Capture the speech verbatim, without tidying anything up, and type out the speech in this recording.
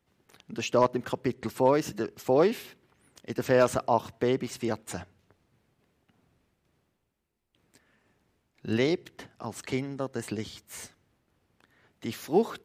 Und das steht im Kapitel fünf, in den Versen acht b bis vierzehn. Lebt als Kinder des Lichts. Die Frucht